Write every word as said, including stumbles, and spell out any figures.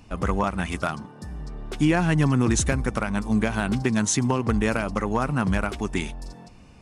berwarna hitam. Ia hanya menuliskan keterangan unggahan dengan simbol bendera berwarna merah putih.